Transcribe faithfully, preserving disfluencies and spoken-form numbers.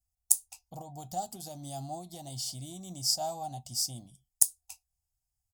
Robo tatu za mia moja na ishirini ni sawa na tisini.